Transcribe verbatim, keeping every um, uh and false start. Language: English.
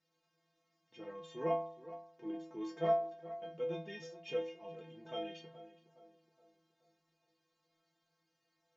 Gerald Surratt, Police Coast Guard, and Baptist Church of the Incarnation.